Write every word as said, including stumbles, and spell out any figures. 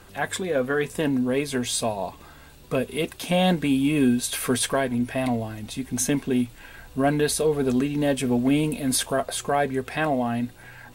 actually a very thin razor saw, but it can be used for scribing panel lines. You can simply run this over the leading edge of a wing and scri scribe your panel line